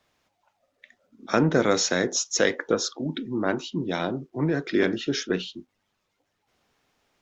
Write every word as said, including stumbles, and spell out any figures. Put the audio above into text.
Andererseits zeigt das Gut in manchen Jahren unerklärliche Schwächen.